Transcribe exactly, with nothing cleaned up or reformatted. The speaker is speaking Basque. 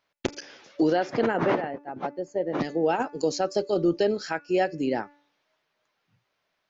Udazkena bera eta batez ere negua gozatzeko duten jakiak dira.